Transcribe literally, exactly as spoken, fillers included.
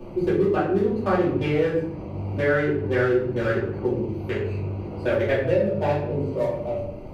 So like little tiny hairs, very, very, very cool fish. So we have them back in stock.